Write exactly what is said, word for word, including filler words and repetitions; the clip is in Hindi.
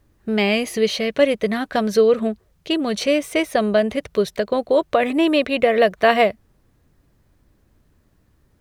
मैं इस विषय पर इतना कमज़ोर हूँ कि मुझे इससे संबंधित पुस्तकों को पढ़ने में भी डर लगता है।